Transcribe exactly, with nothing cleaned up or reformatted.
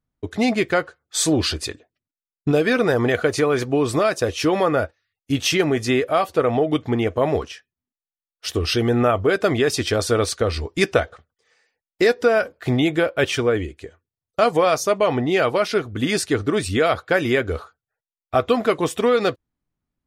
книги как слушатель. Наверное, мне хотелось бы узнать, о чем она и чем идеи автора могут мне помочь. Что ж, именно об этом я сейчас и расскажу. Итак, это книга о человеке. О вас, обо мне, о ваших близких, друзьях, коллегах. О том, как устроена